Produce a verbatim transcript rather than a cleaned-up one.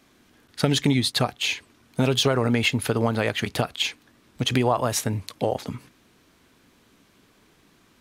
So I'm just going to use touch. And then I'll just write automation for the ones I actually touch, which would be a lot less than all of them.